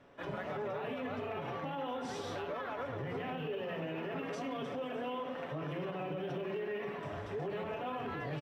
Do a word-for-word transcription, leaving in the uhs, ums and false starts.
Ahí entrapados, genial, de máximo esfuerzo, porque una maratón es lo que tiene, una maratón.